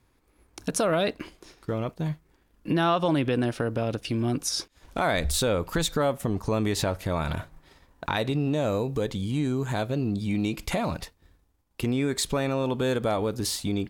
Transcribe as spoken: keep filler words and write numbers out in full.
It's all right. Growing up there? No, I've only been there for about a few months. All right, so Chris Grubb from Columbia, South Carolina. I didn't know, but you have a unique talent. Can you explain a little bit about what this unique